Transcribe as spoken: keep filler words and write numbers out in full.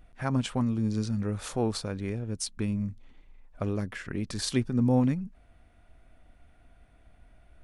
how much one loses under a false idea of its being a luxury to sleep in the morning?